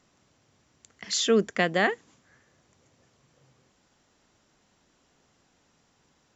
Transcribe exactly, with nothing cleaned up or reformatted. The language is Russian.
шутка да